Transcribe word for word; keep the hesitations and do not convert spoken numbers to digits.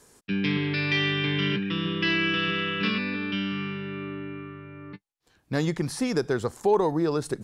Now you can see that there's a photorealistic